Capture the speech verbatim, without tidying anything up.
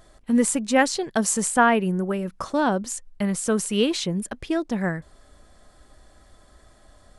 and the suggestion of society in the way of clubs and associations appealed to her.